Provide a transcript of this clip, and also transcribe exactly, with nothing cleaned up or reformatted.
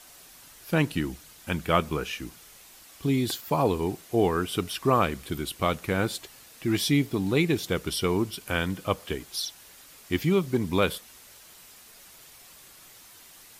Thank you, and God bless you. Please follow or subscribe to this podcast to receive the latest episodes and updates. If you have been blessed